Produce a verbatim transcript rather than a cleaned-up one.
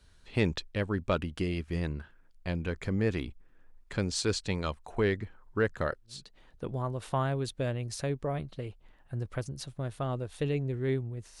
Hint, everybody gave in, and a committee consisting of Quig Rickards. That while the fire was burning so brightly, and the presence of my father filling the room with